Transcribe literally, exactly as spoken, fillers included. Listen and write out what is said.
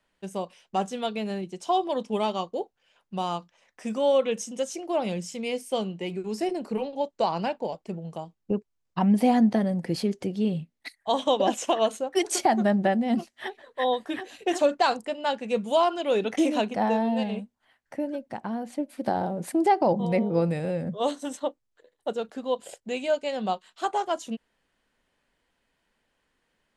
그래서 마지막에는 이제 처음으로 돌아가고 막 그거를 진짜 친구랑 열심히 했었는데 요새는 그런 것도 안 할 것 같아, 뭔가. 그 밤새 한다는 그 실뜨기 어, 맞아, 맞아. 끝이 안 난다는. 어, 그, 그 절대 안 끝나. 그게 무한으로 이렇게 가기 그니까, 때문에. 그니까, 아, 슬프다. 승자가 없네, 어, 그거는. 맞아. 맞아. 그거 내 기억에는 막 하다가 중